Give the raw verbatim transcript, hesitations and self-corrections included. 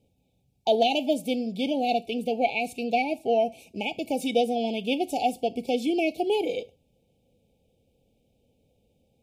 A lot of us didn't get a lot of things that we're asking God for, not because he doesn't want to give it to us, but because you're not committed.